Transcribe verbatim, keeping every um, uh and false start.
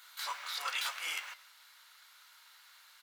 สวัสดีครับพี่